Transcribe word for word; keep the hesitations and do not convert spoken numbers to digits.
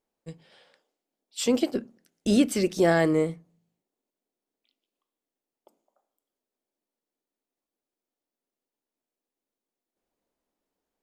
Çünkü iyi trik yani.